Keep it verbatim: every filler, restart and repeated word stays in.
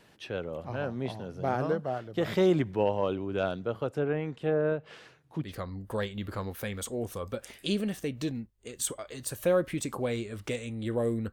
چرا نه میشناسن بله بله که خیلی باحال بودن به خاطر اینکه become great and you become a famous author. But even if they didn't, it's it's a therapeutic way of getting your own